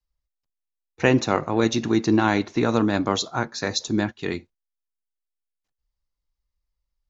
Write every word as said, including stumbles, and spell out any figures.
Prenter allegedly denied the other members access to Mercury.